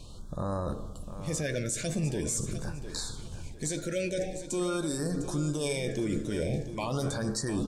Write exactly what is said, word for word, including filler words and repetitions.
어, 회사에 가면 사훈도 있습니다. 그래서 그런 것들이 군대도 있고요. 많은 단체